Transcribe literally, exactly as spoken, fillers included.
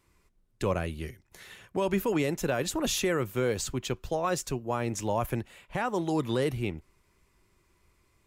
dot a u. Well, before we end today, I just want to share a verse which applies to Wayne's life and how the Lord led him.